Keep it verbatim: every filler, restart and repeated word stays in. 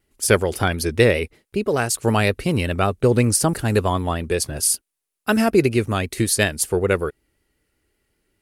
Several times a day, people ask for my opinion about building some kind of online business. I'm happy to give my two cents for whatever